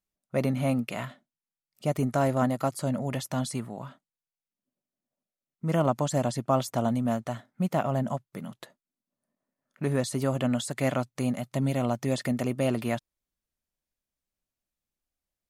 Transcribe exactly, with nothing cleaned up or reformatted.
Vedin henkeä. Jätin taivaan ja katsoin uudestaan sivua. Miralla poseerasi palstalla nimeltä Mitä olen oppinut. Lyhyessä johdannossa kerrottiin, että Mirella työskenteli Belgiassa